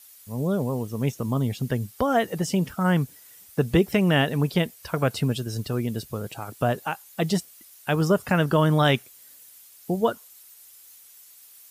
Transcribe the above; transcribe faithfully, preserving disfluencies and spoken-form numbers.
well, well, it was a waste of money or something. But at the same time, the big thing that, and we can't talk about too much of this until we get into spoiler talk, but I, I just, I was left kind of going like, well, what,